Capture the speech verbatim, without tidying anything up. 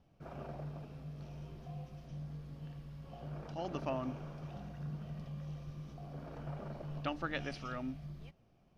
Hold the phone. Don't forget this room.